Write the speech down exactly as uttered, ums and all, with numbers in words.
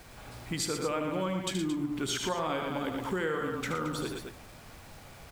He said that I'm going to describe my prayer in terms that